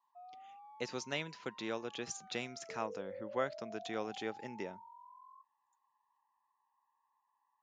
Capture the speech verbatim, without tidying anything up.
It was named for geologist James Calder, who worked on the geology of India.